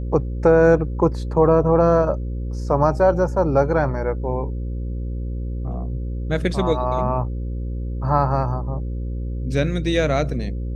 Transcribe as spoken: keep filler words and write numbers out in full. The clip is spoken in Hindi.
उत्तर कुछ थोड़ा थोड़ा समाचार जैसा लग रहा है मेरे को। हाँ, मैं फिर से बोल देता हूँ। आ, हाँ हाँ हाँ हाँ। जन्म दिया रात ने,